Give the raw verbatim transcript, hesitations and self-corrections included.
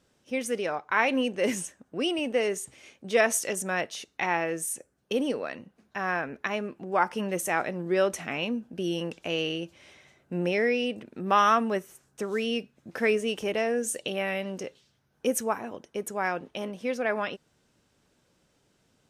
Here's the deal. I need this. We need this just as much as anyone. Um, I'm walking this out in real time, being a married mom with three crazy kiddos, and it's wild. It's wild. And here's what I want you